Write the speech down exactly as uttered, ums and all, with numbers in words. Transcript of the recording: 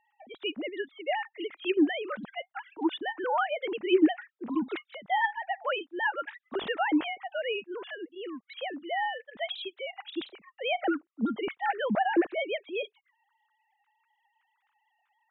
Действительно ведут себя коллективно и, можно сказать, послушно, но это не признак глупости, да, а такой навык выживания, который нужен им всем для защиты от хищников. При этом внутри стада у баранов и овец есть